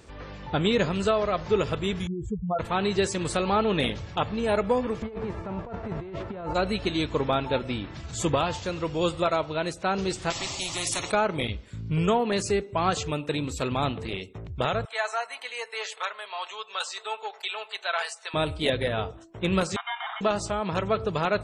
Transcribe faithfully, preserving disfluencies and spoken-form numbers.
अमीर हमजा और अब्दुल हबीब यूसुफ मरफानी जैसे मुसलमानों ने अपनी अरबों रुपए की संपत्ति देश की आजादी के लिए कुर्बान कर दी। सुभाष चंद्र बोस द्वारा अफगानिस्तान में स्थापित की गई सरकार में नौ में से पांच मंत्री मुसलमान थे। भारत की आजादी के लिए देश भर में मौजूद मस्जिदों को किलों की तरह इस्तेमाल किया गया। इन मस्जिदों में सुबह शाम हर वक्त भारत